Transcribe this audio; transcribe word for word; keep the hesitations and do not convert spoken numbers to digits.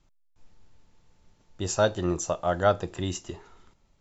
писательница агаты кристи